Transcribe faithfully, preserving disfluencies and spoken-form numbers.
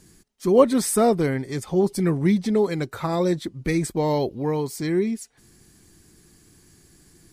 Georgia Southern is hosting a regional in the College Baseball World Series.